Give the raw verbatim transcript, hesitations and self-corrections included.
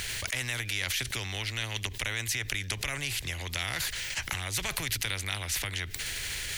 energie a všetkého možného do prevencie pri dopravných nehodách. A zopakuj to teraz nahlas fakt, že